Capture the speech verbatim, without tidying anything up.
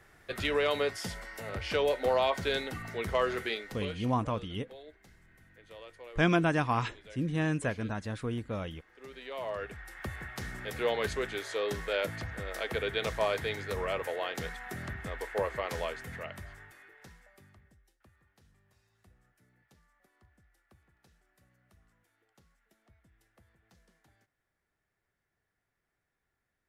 Derailments uh, show up more often when cars are being pushed. 会一望到底。朋友们，大家好啊！今天再跟大家说一个以 through the yard and through all my switches so that uh, I could identify things that were out of alignment uh, before I finalized the track.